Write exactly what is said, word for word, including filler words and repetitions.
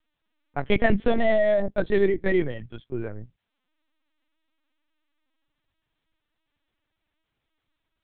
A che canzone facevi riferimento, scusami?